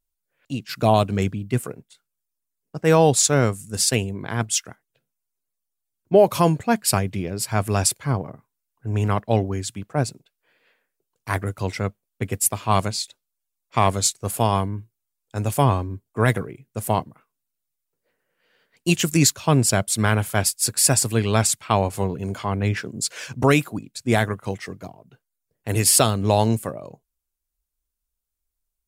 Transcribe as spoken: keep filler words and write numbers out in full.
Each god may be different, but they all serve the same abstract. More complex ideas have less power and may not always be present. Agriculture begets the harvest, harvest the farm, and the farm, Gregory the farmer. Each of these concepts manifests successively less powerful incarnations: Breakwheat, the agriculture god, and his son Longfurrow.